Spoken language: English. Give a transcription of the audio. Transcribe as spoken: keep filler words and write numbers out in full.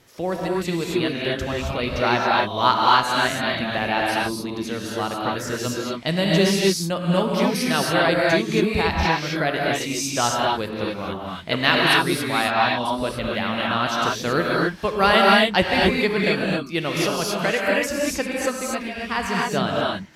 Fourth and two at the end of their twenty-play drive a lot last night, and I think that absolutely deserves a lot of criticism. And then just, just no, no juice. Now, where I do give Pat Shurmur credit is he's stuck with the run. And that was the reason why I almost put him down a notch to third. But Ryan, I think we're giving him, you know, so much credit for this because it's something that he hasn't done.